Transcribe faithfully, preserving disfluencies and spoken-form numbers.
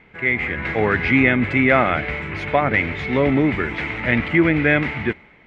or G M T I, spotting slow movers and cueing them